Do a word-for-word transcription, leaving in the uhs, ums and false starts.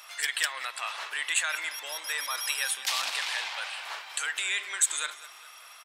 फिर क्या होना था? ब्रिटिश आर्मी बॉम्ब दे मारती है सुल्तान के महल पर। अड़तीस मिनट्स गुजर